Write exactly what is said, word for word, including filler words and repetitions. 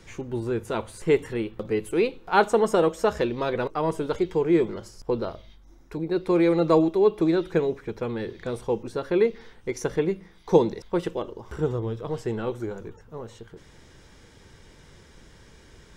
შუბლზეც აქვს თეთრი ბეწვი. არც ამას არ აქვს სახელი, მაგრამ ამას ვეძახით თორიევნას. ხო და თუ გინდა თორიევნა დავუტოვოთ, თუ გინდა თქვენ მოვფიქროთ რამე განსხვავებული სახელი, ეგ სახელი გქონდეს. ხო შეყვარებულო. ხელა მოიწ, ამას ენა აქვს გარეთ. ამას შეხედე.